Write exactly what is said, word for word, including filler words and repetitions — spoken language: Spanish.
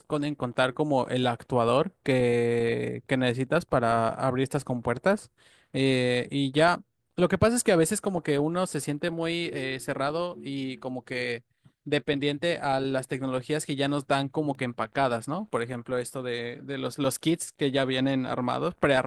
con encontrar como el actuador que, que necesitas para abrir estas compuertas. Eh, y ya, lo que pasa es que a veces como que uno se siente muy eh, cerrado y como que dependiente a las tecnologías que ya nos dan como que empacadas, ¿no? Por ejemplo, esto de, de los, los kits que ya vienen armados,